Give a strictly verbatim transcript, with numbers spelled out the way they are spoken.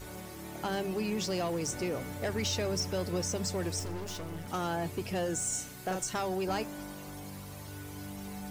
Um, we usually always do. Every show is filled with some sort of solution uh, because that's how we like